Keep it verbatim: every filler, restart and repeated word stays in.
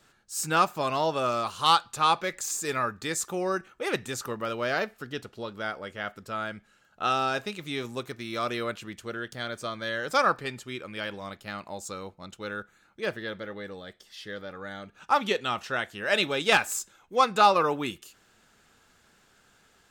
snuff on all the hot topics in our Discord. We have a Discord, by the way. I forget to plug that like half the time. Uh, I think if you look at the Audio Entropy Twitter account, it's on there. It's on our pinned tweet on the Eidolon account, also on Twitter. We gotta figure out a better way to, like, share that around. I'm getting off track here. Anyway, yes, one dollar a week.